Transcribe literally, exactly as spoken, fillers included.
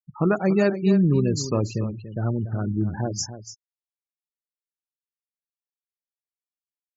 حالا اگر این نون ساکن که همون تنوین هست